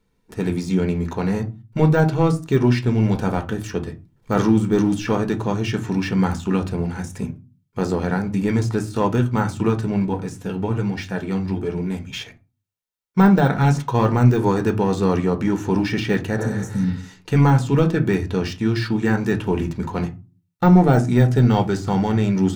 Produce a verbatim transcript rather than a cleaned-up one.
تلویزیونی میکنه مدت هاست که رشدمون متوقف شده و روز به روز شاهد کاهش فروش محصولاتمون هستیم و ظاهراً دیگه مثل سابق محصولاتمون با استقبال مشتریان روبرو نمیشه. من در اصل کارمند واحد بازاریابی و فروش شرکتی هستم که محصولات بهداشتی و شوینده تولید میکنه. اما وضعیت نابسامان این روزها